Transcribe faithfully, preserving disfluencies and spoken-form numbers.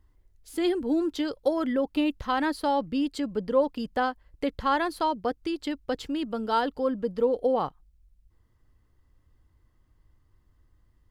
सिंहभूम च होर लोकें ठारां सौ बीह् च बिद्रोह कीता ते ठारां सौ बत्ती च पच्छमी बंगाल कोल बिद्रोह होआ।